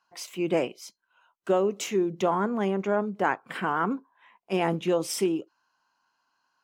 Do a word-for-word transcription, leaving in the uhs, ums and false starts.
next few days. Go to dawn landrum dot com and you'll see